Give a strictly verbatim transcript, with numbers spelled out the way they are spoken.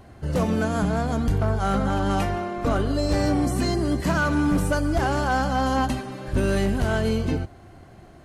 จมน้ำตาก่อนลืมสิ้นคำสัญญาเคยให้